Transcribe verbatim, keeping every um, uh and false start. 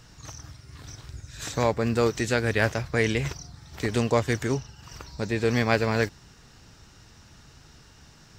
सो आपण जाऊ तिच्या घरी आता पहिले, तिथून कॉफी पिऊ, मग तिथून मी माझ्या माझ्या